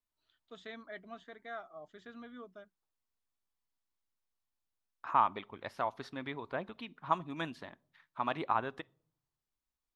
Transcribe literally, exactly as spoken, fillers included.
तो same atmosphere क्या offices में भी होता है? हाँ बिल्कुल, ऐसा ऑफिस में भी होता है, क्योंकि हम ह्यूमंस हैं, हमारी आदतें